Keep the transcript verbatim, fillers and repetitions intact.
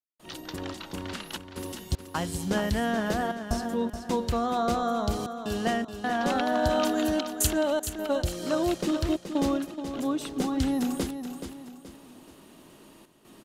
عزمنا خطوطات لنا والمسافة لو تطول مش مهم.